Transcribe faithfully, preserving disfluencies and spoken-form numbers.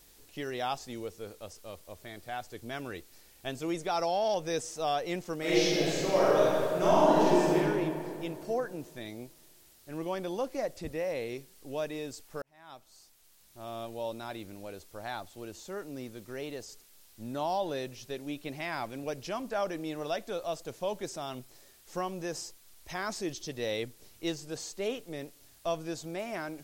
curiosity with a, a, a fantastic memory. And so he's got all this uh, information stored. But knowledge is a very important thing. And we're going to look at today what is perhaps, uh, well, not even what is perhaps, what is certainly the greatest knowledge that we can have. And what jumped out at me and what I'd like to, us to focus on from this passage today is the statement of this man